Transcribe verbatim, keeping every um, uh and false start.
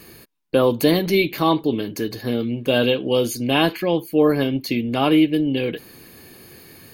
Belldandy complimented him that it was natural for him to not even notice.